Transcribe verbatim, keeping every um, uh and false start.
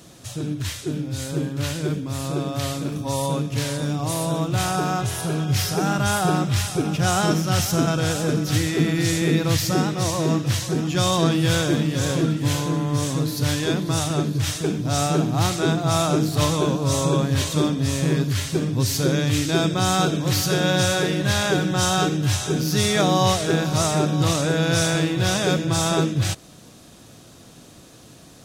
من خاک عالم سرم که از اثر تیر و سنان جای بوسه من در همه اعضای تو نیست. حسین من حسین من ضیاء هر دو عین من